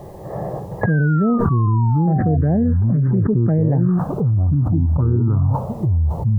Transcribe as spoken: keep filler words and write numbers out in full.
Chorizo, maso dal, and seafood paella.